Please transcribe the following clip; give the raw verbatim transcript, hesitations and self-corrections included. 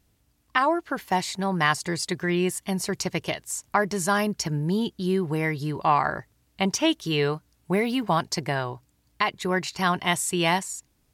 Our professional master's degrees and certificates are designed to meet you where you are and take you where you want to go. At Georgetown S C S,